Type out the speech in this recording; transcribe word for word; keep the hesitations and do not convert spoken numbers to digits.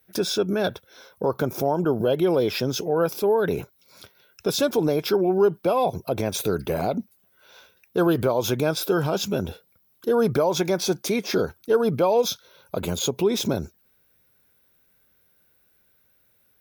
to submit or conform to regulations or authority. The sinful nature will rebel against their dad. It rebels against their husband. It rebels against a teacher. It rebels against a policeman.